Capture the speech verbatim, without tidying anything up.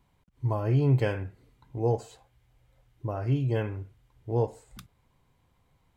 Mahigan, wolf. Mahigan, wolf.